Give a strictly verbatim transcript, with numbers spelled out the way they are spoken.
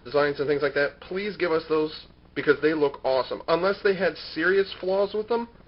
designs and things like that, please give us those because they look awesome. Unless they had serious flaws with them,